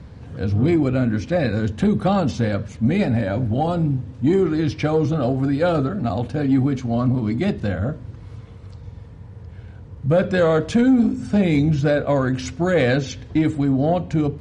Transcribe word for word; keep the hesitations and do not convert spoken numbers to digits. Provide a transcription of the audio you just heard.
as we would understand it, there's two concepts men have. One usually is chosen over the other, and I'll tell you which one when we get there. But there are two things that are expressed if we want to